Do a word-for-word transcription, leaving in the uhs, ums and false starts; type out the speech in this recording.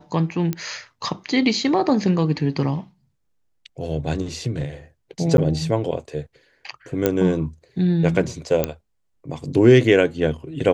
약간 좀 갑질이 심하다는 생각이 들더라. 어, 많이 심해. 진짜 많이 어, 심한 것 같아. 아, 보면은 약간 음, 진짜 막 노예계약이라고